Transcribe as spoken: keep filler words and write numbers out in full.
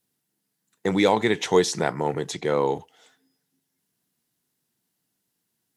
And we all get a choice in that moment to go,